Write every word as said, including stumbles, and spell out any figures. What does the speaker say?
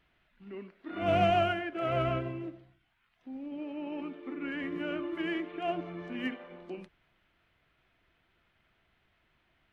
Nun Freuden und bringe mich ans Ziel und